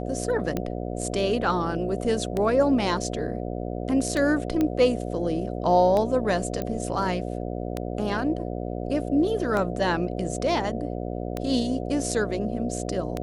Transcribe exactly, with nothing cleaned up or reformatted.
The servant stayed on with his royal master and served him faithfully all the rest of his life. And if neither of them is dead, he is serving him still.